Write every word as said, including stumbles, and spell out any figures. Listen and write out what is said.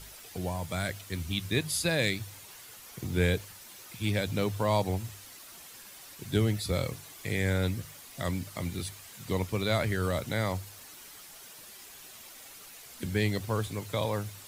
a while back, and he did say that he had no problem doing so. And I'm I'm just going to put it out here right now. And being a person of color,